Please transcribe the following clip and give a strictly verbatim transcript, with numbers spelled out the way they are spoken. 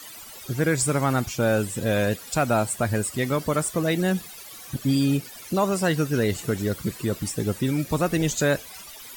wyreżyserowana przez e, Chada Stahelskiego po raz kolejny i no w zasadzie to tyle, jeśli chodzi o krótki opis tego filmu. Poza tym jeszcze